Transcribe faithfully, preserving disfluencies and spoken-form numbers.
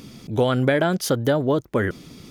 गॉनबॅडांत सध्या वत पडलां